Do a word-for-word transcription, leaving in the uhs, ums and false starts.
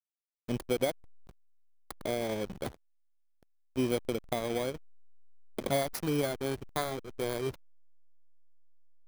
into the deck, and do that for the power wire. I actually uh, there's a power with the